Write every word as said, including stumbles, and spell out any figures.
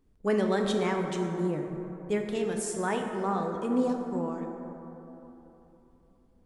When the luncheon hour drew near, there came a slight lull in the uproar.